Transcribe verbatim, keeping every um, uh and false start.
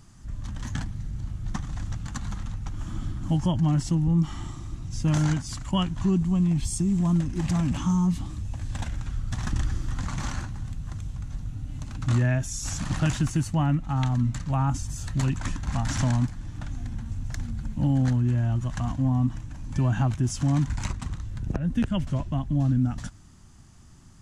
or got most of them, so it's quite good when you see one that you don't have. Yes, I purchased this one um, last week, last time. Oh yeah, I got that one. Do I have this one? I don't think I've got that one in that